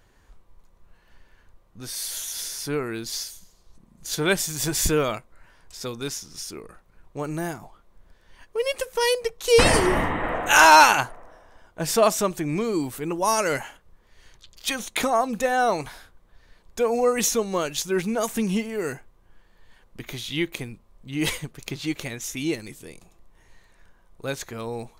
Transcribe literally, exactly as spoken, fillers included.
The sewer is... So this is a sewer. So this is a sewer. What now? We need to find the key! Ah! I saw something move in the water. Just calm down. Don't worry so much. There's nothing here. Because you can... you because you can't see anything. Let's go